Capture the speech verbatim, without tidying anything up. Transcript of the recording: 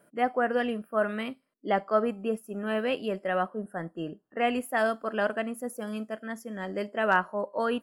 de acuerdo al informe La COVID diecinueve y el trabajo infantil, realizado por la Organización Internacional del Trabajo, O I